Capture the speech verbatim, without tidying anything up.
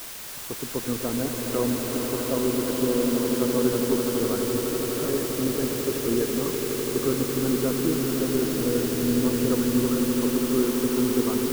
w sposób powiązany, to powstały takie modyfikatory na dwóch skrzyżowaniach. Nie będzie wszystko jedno, tylko do sygnalizacji, wtedy no, kierownik ruchem w sposób synchronizowany.